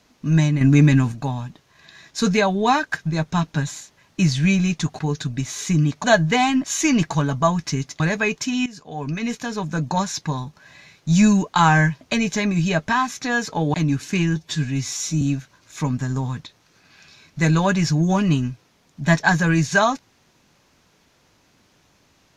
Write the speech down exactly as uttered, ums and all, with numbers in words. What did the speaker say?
men and women of God. So their work, their purpose is really to call to be cynical. That then cynical about it, whatever it is, or ministers of the gospel, you are, anytime you hear pastors or and you fail to receive from the Lord. The Lord is warning that as a result